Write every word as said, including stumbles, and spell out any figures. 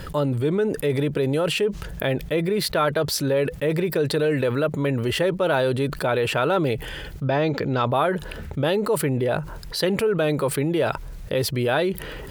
on women एग्रीप्रेन्योरशिप and agree startups lead agricultural development विषय पर आयोजित कार्यशाला में bank NABARD, bank of India, central bank of India, S B I,